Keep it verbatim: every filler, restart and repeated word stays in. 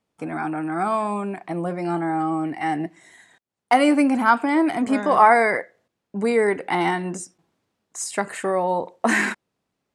getting around on our own and living on our own, and anything can happen, and people right. are weird and structural